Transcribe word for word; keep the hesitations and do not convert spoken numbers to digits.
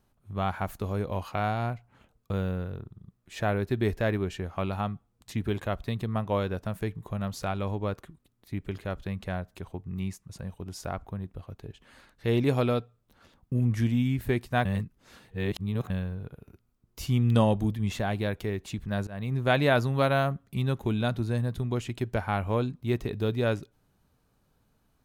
و هفته‌های آخر شرایط بهتری باشه. حالا هم تریپل کاپتین که من قاعدتا فکر میکنم صلاحو باید تریپل کاپتین کرد که خب نیست، مثلا این خودو صبر کنید به خاطرش. خیلی حالا اونجوری فکر نکنید اینو تیم نابود میشه اگر که چیپ نزنین، ولی از اون ورم اینو کلا تو ذهنتون باشه که به هر حال یه تعدادی از